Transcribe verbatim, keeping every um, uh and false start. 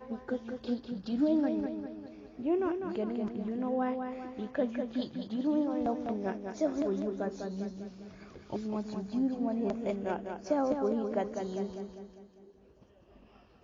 Because you keep doing it. You're not getting it. You know why? Because you keep doing it and not tell where you got to use it. Or once you do the one hit and not tell where you got to use it.